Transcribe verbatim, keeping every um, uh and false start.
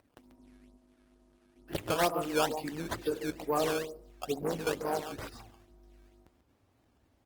As palavras do alquimista ecoaram ao mundo da nossa